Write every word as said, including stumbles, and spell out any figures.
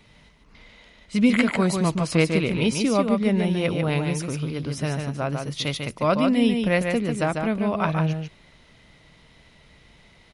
Zbirka koju smo posvetili emisiju objavljena je u Engleskoj hiljadu sedamsto dvadeset šeste. godine i predstavlja zapravo aranžman